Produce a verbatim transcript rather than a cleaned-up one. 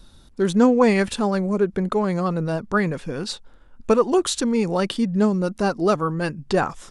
There's no way of telling what had been going on in that brain of his, but it looks to me like he'd known that that lever meant death.